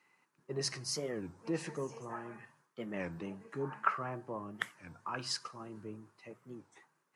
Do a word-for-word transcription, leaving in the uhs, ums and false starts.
It is considered a difficult climb, demanding good crampon and ice climbing technique.